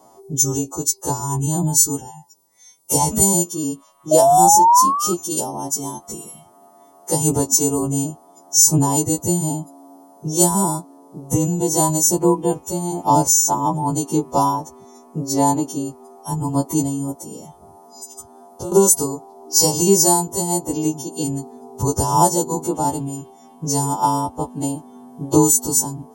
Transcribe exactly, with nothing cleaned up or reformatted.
जुड़ी कुछ कहानियां मशहूर है। कहते हैं कि यहाँ से चीखे की आवाजें आती है, कहीं बच्चे रोने सुनाई देते हैं। यहाँ दिन में जाने से लोग डरते हैं और शाम होने के बाद जाने की अनुमति नहीं होती है। तो दोस्तों, चलिए जानते हैं दिल्ली की इन भुतहा जगहों के बारे में, जहां आप अपने दोस्तों संग